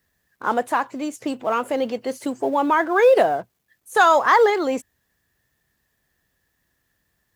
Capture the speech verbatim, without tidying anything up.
I'm going to talk to these people and I'm finna get this two for one margarita. So I literally